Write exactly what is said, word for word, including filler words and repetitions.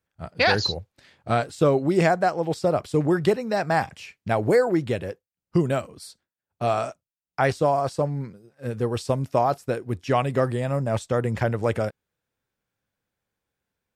Uh, yes. Very cool. Uh, so we had that little setup. So we're getting that match. Now, where we get it, who knows? Uh, I saw some, uh, there were some thoughts that with Johnny Gargano now starting kind of like a,